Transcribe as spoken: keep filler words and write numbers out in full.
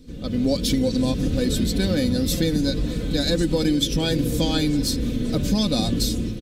I've been watching what the marketplace was doing. I was feeling that you know, everybody was trying to find a product